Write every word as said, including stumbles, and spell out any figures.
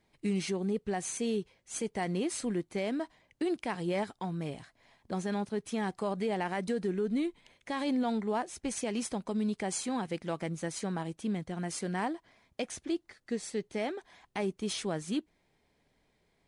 Une journée placée cette année sous le thème « Une carrière en mer ». Dans un entretien accordé à la radio de l'ONU, Karine Langlois, spécialiste en communication avec l'Organisation maritime internationale, explique que ce thème a été choisi